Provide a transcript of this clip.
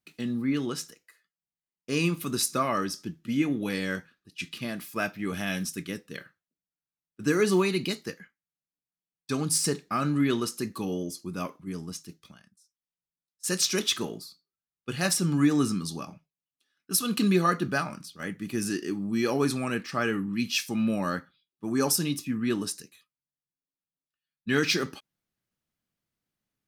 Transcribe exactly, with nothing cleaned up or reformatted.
and realistic. Aim for the stars, but be aware that you can't flap your hands to get there. But there is a way to get there. Don't set unrealistic goals without realistic plans. Set stretch goals, but have some realism as well. This one can be hard to balance, right? Because it, it, we always want to try to reach for more, but we also need to be realistic. Nurture a